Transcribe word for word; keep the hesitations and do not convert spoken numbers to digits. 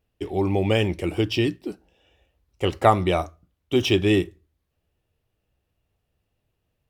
au moment qu'elle hutchit, qu'elle cambia tucede